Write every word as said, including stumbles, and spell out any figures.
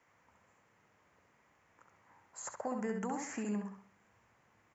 скуби ду фильм